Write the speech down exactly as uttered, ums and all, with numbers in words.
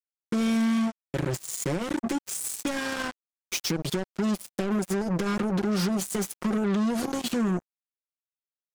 розсердився, щоб якийсь там злодар одружився з королівною?